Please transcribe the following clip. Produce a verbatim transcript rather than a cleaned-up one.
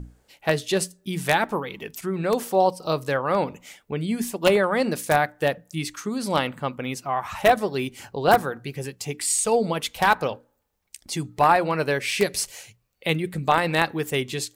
has just evaporated through no fault of their own. When you th- layer in the fact that these cruise line companies are heavily levered because it takes so much capital to buy one of their ships, and you combine that with a just